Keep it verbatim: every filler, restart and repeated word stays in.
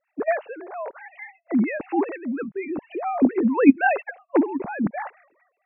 Yes, and how? Yes, landing the biggest job in late night. Oh my God.